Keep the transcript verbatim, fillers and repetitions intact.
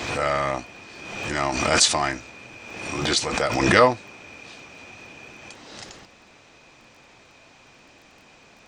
uh, you know, that's fine. We'll just let that one go.